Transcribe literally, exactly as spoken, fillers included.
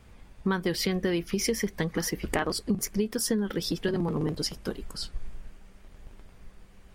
Más de ochenta edificios están clasificados o inscritos en el Registro de Monumentos Históricos.